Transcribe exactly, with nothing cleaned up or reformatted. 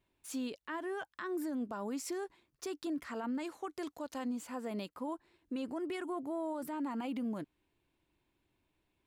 सि आरो आंजों बावैसो चेक इन खालामनाय हटेल खथानि साजायनायखौ मेगन बेरगग' जाना नायदोंमोन।